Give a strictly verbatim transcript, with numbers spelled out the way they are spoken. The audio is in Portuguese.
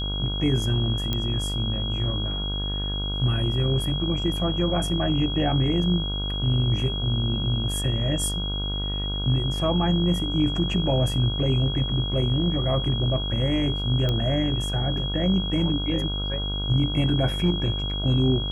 o tesão, vamos dizer assim, né, de jogar. Mas eu sempre gostei só de jogar assim mais G T A mesmo, um, G, um, um C S, só mais nesse, e futebol, assim, no Play um, tempo do Play um, jogava aquele Bomba Pet, Ing Eleven, sabe? Até Nintendo mesmo, Nintendo da fita, que quando